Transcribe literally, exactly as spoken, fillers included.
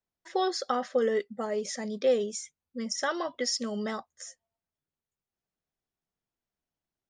Snowfalls are followed by sunny days, when some of the snow melts.